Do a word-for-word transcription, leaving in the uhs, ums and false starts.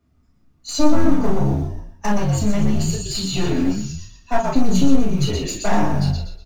Some of Gaul and its many subsidiaries have continued to expand,